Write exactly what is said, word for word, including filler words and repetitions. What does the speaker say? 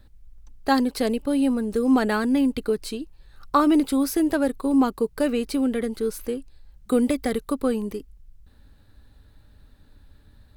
తాను చనిపోయే ముందు మా నాన్న ఇంటికొచ్చి ఆమెను చూసేంతవరకు మా కుక్క వేచి ఉండడం చూస్తే గుండె తరుక్కుపోయింది.